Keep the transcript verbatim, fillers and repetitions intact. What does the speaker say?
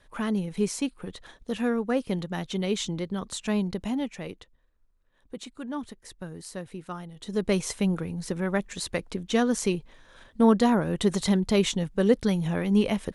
cranny of his secret that her awakened imagination did not strain to penetrate. But she could not expose Sophie Viner to the base fingerings of a retrospective jealousy, nor Darrow to the temptation of belittling her in the effort